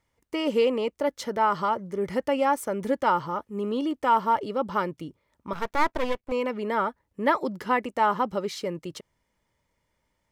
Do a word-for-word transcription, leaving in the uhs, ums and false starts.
तेः नेत्रच्छदाः दृढतया सन्धृताः निमीलिताः इव भान्ति, महता प्रयत्नेन विना न उद्घाटिताः भविष्यन्ति च।